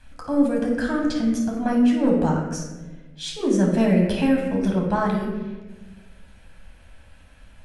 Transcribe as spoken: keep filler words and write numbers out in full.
over the contents of my jewel box. She is a very careful little body,